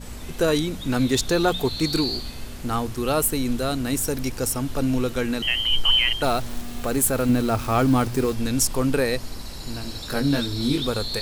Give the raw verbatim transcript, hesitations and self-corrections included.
ತಾಯಿ ನಮ್ಗೆಷ್ಟೆಲ್ಲ ಕೊಟ್ಟಿದ್ರೂ ನಾವು ದುರಾಸೆಯಿಂದ ನೈಸರ್ಗಿಕ ಸಂಪನ್ಮೂಲಗಳನ್ನೆಲ್ಲ ಪರಿಸರನ್ನೆಲ್ಲ ಹಾಳು ಮಾಡ್ತಿರೋದು ನೆನೆಸ್ಕೊಂಡ್ರೆ ನಂಗೆ ಕಣ್ಣಲ್ಲಿ ನೀರು ಬರುತ್ತೆ.